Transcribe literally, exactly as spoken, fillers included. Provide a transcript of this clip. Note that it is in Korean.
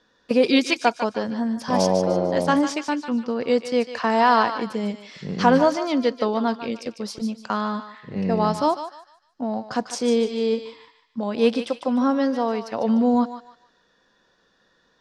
되게 일찍 갔거든. 한 사십 분에서 한 어. 시간 정도 일찍 가야 이제 다른 음. 선생님들도 워낙 일찍 오시니까 이렇게 음. 와서 어 같이 뭐 얘기 쪼끔 하면서 이제 업무